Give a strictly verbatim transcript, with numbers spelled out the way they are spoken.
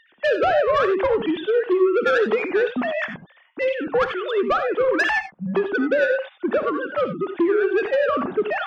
I told you, sir, he was a very dangerous man. And unfortunately, by doing that, this embarrassed the government of the fear as it had on his account.